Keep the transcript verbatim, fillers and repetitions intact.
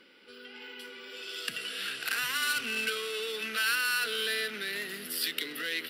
I know my limits, you can break